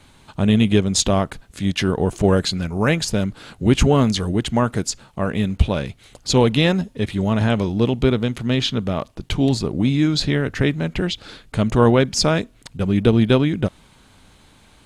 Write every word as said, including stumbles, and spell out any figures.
on any given stock, future, or forex, and then ranks them, which ones or which markets are in play. So again, if you want to have a little bit of information about the tools that we use here at Trade Mentors, come to our website, w w w dot